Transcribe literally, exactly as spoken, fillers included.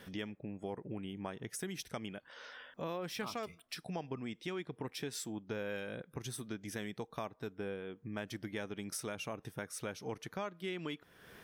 D M cum vor unii mai extremiști ca mine. Uh, și așa, okay. ce cum am bănuit eu e că procesul de, procesul de designuit o carte de Magic the Gathering slash Artifact slash orice card game e